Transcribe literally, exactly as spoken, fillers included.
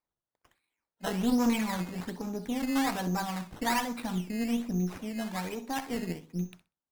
Raggiungono inoltre il secondo turno ad Albano Laziale, Ciampino, Fiumicino, Gaeta e Rieti.